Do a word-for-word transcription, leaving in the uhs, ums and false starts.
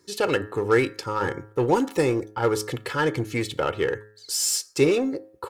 Just having a great time. The one thing I was con- kind of confused about here, Sting